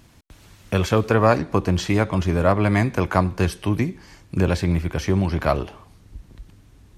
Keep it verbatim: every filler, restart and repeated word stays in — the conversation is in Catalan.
El seu treball potencia considerablement el camp d'estudi de la significació musical.